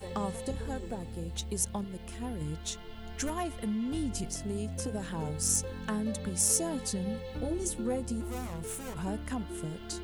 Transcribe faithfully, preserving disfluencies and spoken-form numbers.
After her baggage is on the carriage, drive immediately to the house and be certain all is ready there for her comfort.